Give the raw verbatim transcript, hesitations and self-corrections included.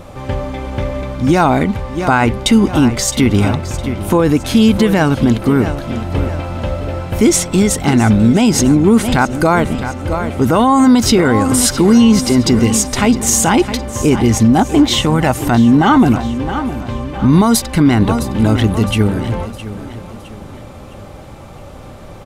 Yard by Two Ink Studio for the Key Development Group. This is an amazing rooftop garden. With all the materials squeezed into this tight site, it is nothing short of phenomenal. Most commendable, noted the jury.